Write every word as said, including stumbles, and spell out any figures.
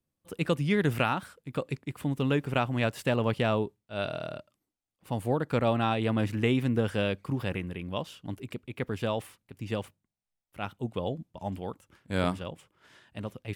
Ik had hier de vraag. Ik, ik, ik vond het een leuke vraag om jou te stellen wat jouw uh, van voor de corona jouw meest levendige kroegherinnering was. Want ik heb, ik heb er zelf, ik heb die zelf vraag ook wel beantwoord ja. voor mezelf. En dat heeft